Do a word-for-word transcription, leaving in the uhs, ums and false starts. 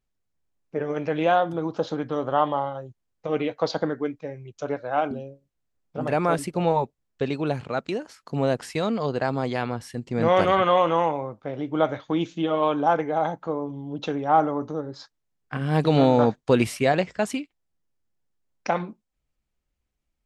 pero en realidad me gusta sobre todo drama, historias, cosas que me cuenten historias reales, drama ¿Drama así histórico. como películas rápidas, como de acción, o drama ya más No, sentimental? no, no, no, películas de juicio largas, con mucho diálogo, todo eso. Ah, No, como no, policiales casi. cam-